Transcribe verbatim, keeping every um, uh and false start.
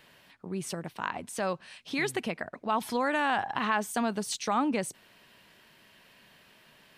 recertified. So here's the kicker. While Florida has some of the strongest